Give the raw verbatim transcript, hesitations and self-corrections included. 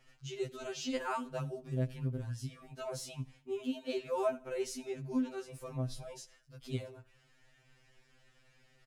diretora-geral da Uber aqui no Brasil. Então, assim, ninguém melhor para esse mergulho nas informações do que ela.